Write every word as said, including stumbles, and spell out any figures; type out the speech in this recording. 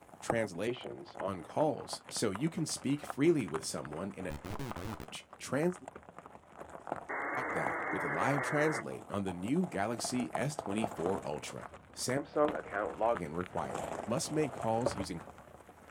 translations on calls, so you can speak freely with someone in a language. Translate that with Live Translate on the new Galaxy S twenty-four Ultra. Samsung account login required. Must make calls using